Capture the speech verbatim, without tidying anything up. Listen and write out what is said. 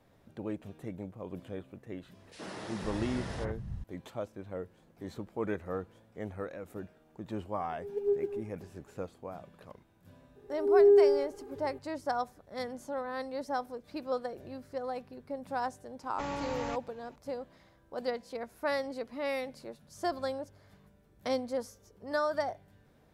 away from taking public transportation. They believed her, they trusted her, they supported her in her effort, which is why Nikki had a successful outcome. The important thing is to protect yourself and surround yourself with people that you feel like you can trust and talk to and open up to, whether it's your friends, your parents, your siblings, and just know that